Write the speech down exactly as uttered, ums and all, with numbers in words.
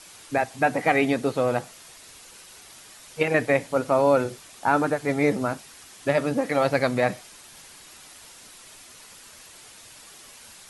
Da- date cariño tú sola. Quiérete, por favor. Ámate a ti misma. Deja de pensar que lo vas a cambiar.